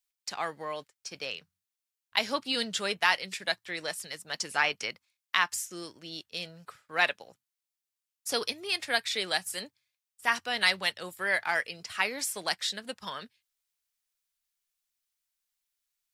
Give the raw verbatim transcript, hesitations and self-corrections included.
to our world today. I hope you enjoyed that introductory lesson as much as I did. Absolutely incredible. So in the introductory lesson, Zappa and I went over our entire selection of the poem.